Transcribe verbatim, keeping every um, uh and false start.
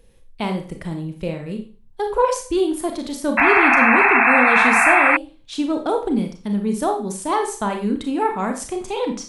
added the cunning fairy. Of course, being such a disobedient and wicked girl as you say, she will open it, and the result will satisfy you to your heart's content.